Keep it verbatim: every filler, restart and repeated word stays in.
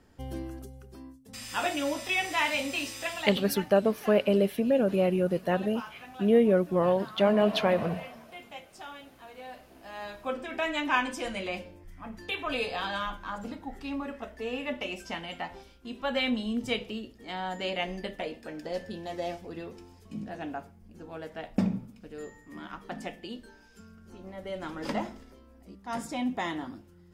El resultado fue el efímero diario de tarde New York World Journal Tribune. കൊടുത്തുവിട്ടാൽ ഞാൻ കാണിച്ചു തന്നില്ലേ, അടിപൊളി. അതിൽ കുക്ക് ചെയ്യുമ്പോൾ ഒരു പ്രത്യേക ടേസ്റ്റ് ആണ് കേട്ടോ. ഇപ്പൊ ദേ മീൻ ചട്ടി ദേ രണ്ട് ടൈപ്പ് ഉണ്ട്. പിന്നെ ദേ ഒരു എന്താ കണ്ടോ ഇതുപോലത്തെ ഒരു അപ്പച്ചട്ടി. പിന്നെ ദേ നമ്മളുടെ കാസ്റ്റ് അയൺ പാൻ ആണ്.